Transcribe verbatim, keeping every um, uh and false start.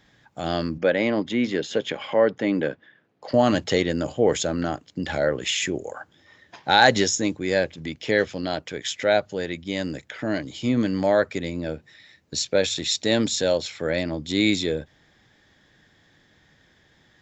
Um, but analgesia is such a hard thing to quantitate in the horse. I'm not entirely sure. I just think we have to be careful not to extrapolate again the current human marketing of especially stem cells for analgesia